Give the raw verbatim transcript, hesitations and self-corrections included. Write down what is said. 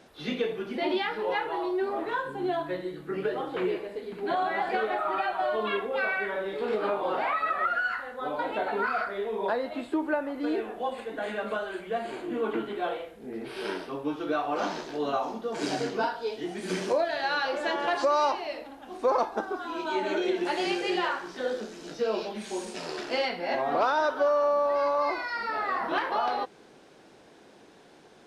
Tu sais quel petit Célia, regarde, Minou. Regarde, Célia. Plus belle. Non, restez là-bas. Allez, tu souffles, Amélie. Le gros, c'est que t'arrives là-bas dans le village, tous les voitures t'es garées. Donc on se gare là, on dans la route. Oh là là, il s'est craché. Fort, fort. Allez, aidez-la. Eh ben. Bravo. Bravo.